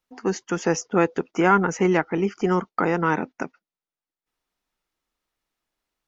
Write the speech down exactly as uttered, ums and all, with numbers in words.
Tutvustuses toetub Diana seljaga lifti nurka ja naeratab.